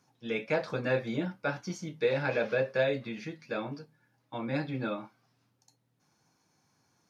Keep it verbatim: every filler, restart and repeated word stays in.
Les quatre navires participèrent à la bataille du Jutland en mer du Nord.